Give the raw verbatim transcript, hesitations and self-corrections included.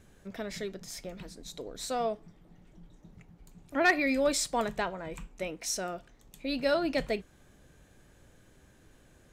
I'm kind of show you what this game has in store. So, right out here, you always spawn at that one, I think. So, here you go. You got the